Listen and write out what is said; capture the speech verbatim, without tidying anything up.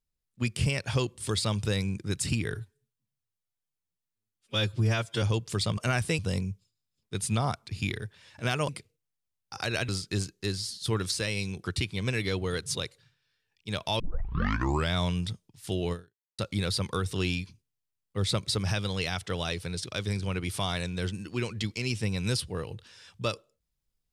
we can't hope for something that's here. Like we have to hope for something. And I think thing that's not here. And I don't, I, I just is, is sort of saying, critiquing a minute ago where it's like, you know, all around for, you know, some earthly or some, some heavenly afterlife and it's, everything's going to be fine. And there's, we don't do anything in this world, but